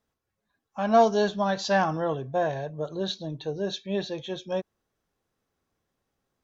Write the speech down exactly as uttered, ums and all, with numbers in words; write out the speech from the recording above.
I know this might sound really bad, but listening to this music just makes